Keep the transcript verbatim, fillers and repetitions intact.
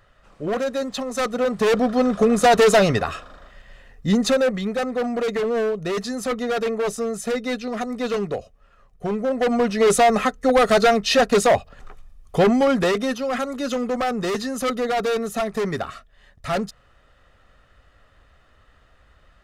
오래된 청사들은 대부분 공사 대상입니다. 인천의 민간 건물의 경우 내진 설계가 된 것은 세 개 중 한 개 정도, 공공건물 중에선 학교가 가장 취약해서 건물 네 개 중 한 개 정도만 내진 설계가 된 상태입니다. 단